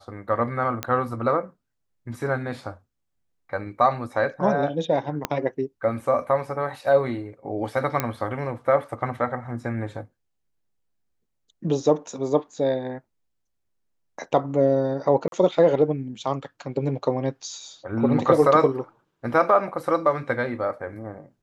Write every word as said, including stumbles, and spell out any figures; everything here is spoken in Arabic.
عشان جربنا نعمل مكرونه رز بلبن. نسينا النشا. كان طعمه اه لا، ساعتها مش اهم حاجه فيه. كان ص- طعمه ساعتها وحش قوي، وساعتها كنا مستغربين وبتاع، افتكرنا في الاخر احنا نسينا النشا. بالظبط بالظبط. آه، طب آه، هو كان فاضل حاجه غالبا مش عندك، كان ضمن المكونات. ولا انت كده قلت المكسرات. كله؟ انت بقى المكسرات بقى وانت جاي بقى فاهمني يعني.